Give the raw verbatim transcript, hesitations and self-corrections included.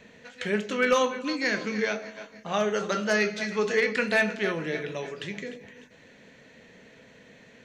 फिर तो वे लॉक नहीं गया, क्योंकि हर बंदा एक चीज़ बोलते एक कंटेंट पे हो जाएगा लॉक, ठीक है।